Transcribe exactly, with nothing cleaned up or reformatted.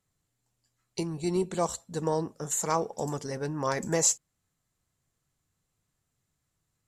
Yn juny brocht de man in frou om it libben mei mest.